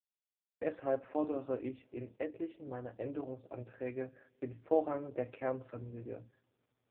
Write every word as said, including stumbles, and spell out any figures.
Deshalb fordere ich in etlichen meiner Änderungsanträge den Vorrang der Kernfamilie.